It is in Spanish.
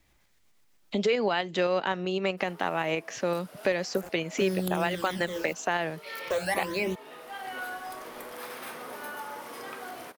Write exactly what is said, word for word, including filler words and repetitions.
Yo igual, yo a mí me encantaba EXO, pero en sus principios, cabal, cuando empezaron.